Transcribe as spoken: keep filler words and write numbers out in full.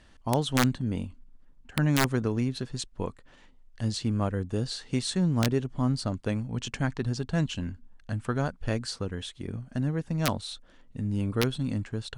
All's one to me." Turning over the leaves of his book as he muttered this, he soon lighted upon something which attracted his attention, and forgot Peg Sliderskew and everything else in the engrossing interest